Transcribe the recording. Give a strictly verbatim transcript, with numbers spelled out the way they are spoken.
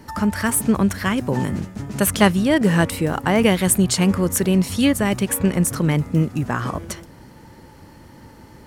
Kontrasten und Reibungen. Das Klavier gehört für Olga Resnitschenko zu den vielseitigsten Instrumenten überhaupt.